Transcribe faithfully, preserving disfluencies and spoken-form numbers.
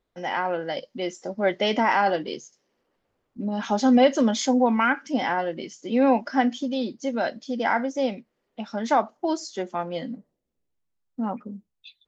analyst 或者 data analyst，没好像没怎么升过 marketing analyst，因为我看 T D 基本 T D R B C 也很少 post 这方面的。那我